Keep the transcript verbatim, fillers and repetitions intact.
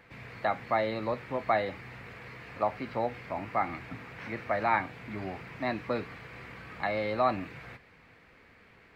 จับไฟรถทั่วไปล็อกที่โชคสองฝั่งยึดไฟล่างอยู่แน่นปึกไอรอน